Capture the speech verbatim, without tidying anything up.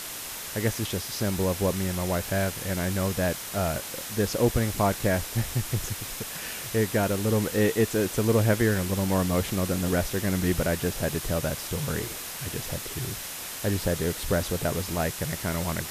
I guess it's just a symbol of what me and my wife have, and I know that uh, this opening podcast, it got a little, it, it's, a, it's a little heavier and a little more emotional than the rest are going to be, but I just had to tell that story. I just had to, I just had to express what that was like, and I kind of want to